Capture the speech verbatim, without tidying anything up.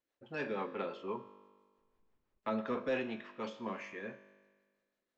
Następnego obrazu. Pan Kopernik w kosmosie.